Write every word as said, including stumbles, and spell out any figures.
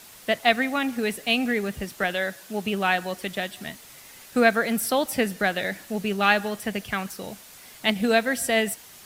that everyone who is angry with his brother will be liable to judgment. Whoever insults his brother will be liable to the council, and whoever says